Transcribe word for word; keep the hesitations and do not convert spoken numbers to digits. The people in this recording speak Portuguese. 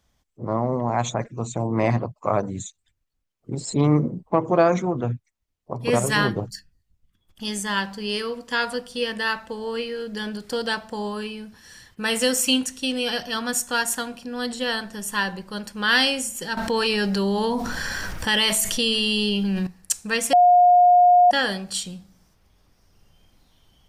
Não achar que você é um merda por causa disso. E sim procurar ajuda. Procurar ajuda. Exato. Exato, e eu estava aqui a dar apoio, dando todo apoio, mas eu sinto que é uma situação que não adianta, sabe? Quanto mais apoio eu dou, parece que vai ser importante.